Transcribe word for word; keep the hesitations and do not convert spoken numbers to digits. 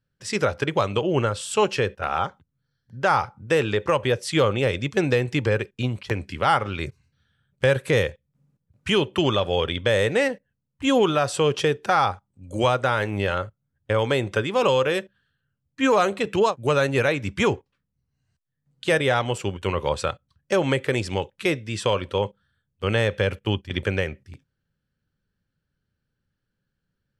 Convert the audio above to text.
Si tratta di quando una società dà delle proprie azioni ai dipendenti per incentivarli. Perché più tu lavori bene, più la società guadagna e aumenta di valore, più anche tu guadagnerai di più. Chiariamo subito una cosa. È un meccanismo che di solito non è per tutti i dipendenti.